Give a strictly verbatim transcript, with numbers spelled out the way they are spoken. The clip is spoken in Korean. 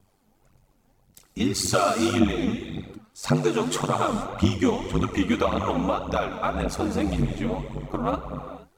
일사이일 상대적 초라함, 비교, 저도 비교당하는 엄마, 딸, 아내, 선생님이죠. 그러나